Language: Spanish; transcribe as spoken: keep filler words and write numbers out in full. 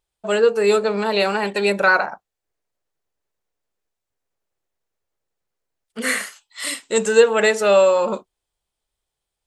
Por eso te digo que a mí me salía una gente bien rara. Entonces, por eso,